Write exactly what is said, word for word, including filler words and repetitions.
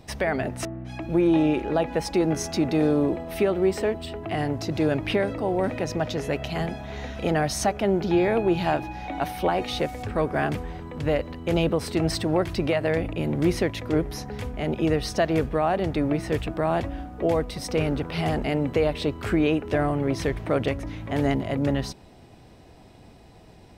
Experiments. We like the students to do field research and to do empirical work as much as they can. In our second year, we have a flagship program that enables students to work together in research groups and either study abroad and do research abroad or to stay in Japan, and they actually create their own research projects and then administer.